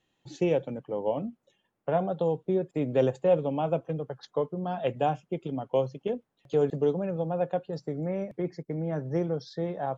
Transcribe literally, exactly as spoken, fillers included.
ουσία των εκλογών, πράγμα το οποίο την τελευταία εβδομάδα πριν το πραξικόπημα εντάθηκε, κλιμακώθηκε και την προηγούμενη εβδομάδα κάποια στιγμή υπήρξε και μία δήλωση